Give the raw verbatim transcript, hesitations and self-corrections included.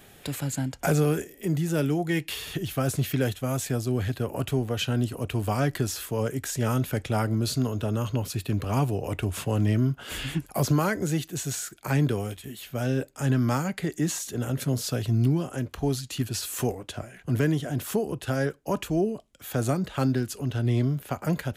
versandt. Also in dieser Logik, ich weiß nicht, vielleicht war es ja so, hätte Otto wahrscheinlich Otto Waalkes vor x Jahren verklagen müssen und danach noch sich den Bravo-Otto vornehmen. Aus Markensicht ist es eindeutig, weil eine Marke ist in Anführungszeichen nur ein positives Vorurteil. Und wenn ich ein Vorurteil Otto Versandhandelsunternehmen verankert